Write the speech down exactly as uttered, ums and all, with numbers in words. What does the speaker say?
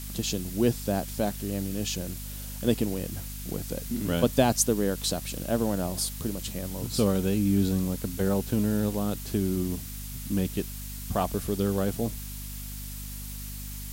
competition with that factory ammunition, and they can win with it. Right. But that's the rare exception. Everyone else pretty much hand loads. So are they using like a barrel tuner a lot to make it proper for their rifle?